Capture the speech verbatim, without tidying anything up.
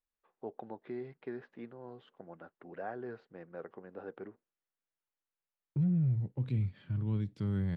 O como qué, qué destinos como naturales me, me recomiendas de Perú. Mm, ok, algo adicto de,